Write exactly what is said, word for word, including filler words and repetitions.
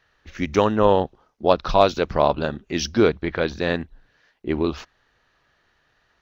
if you don't know what caused the problem, is good, because then it will